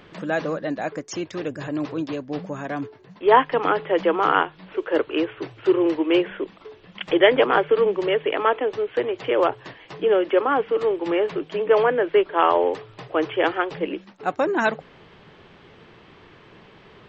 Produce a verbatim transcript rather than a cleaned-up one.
kula da waɗanda aka ceto daga hannun ƙungiyar Boko Haram. Ya kamata jama'a su karɓe su, su rungume su. Idan jama'a su rungume su, 'yan matan sun sani cewa you know, jama'a sun rungume su, kin ga wannan zai kawo kwanciyar hankali. A fannin har